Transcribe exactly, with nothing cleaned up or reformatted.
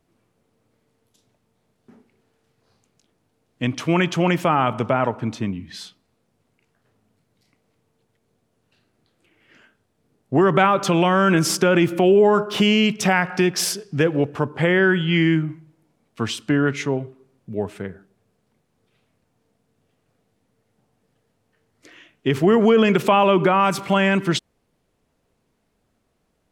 In twenty twenty-five, the battle continues. We're about to learn and study four key tactics that will prepare you for spiritual warfare. If we're willing to follow God's plan for